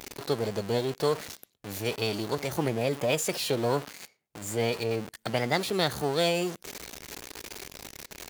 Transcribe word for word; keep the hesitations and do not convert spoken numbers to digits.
אותו ולדבר איתו, ולראות איך הוא מנהל את העסק שלו, זה הבן אדם שמאחורי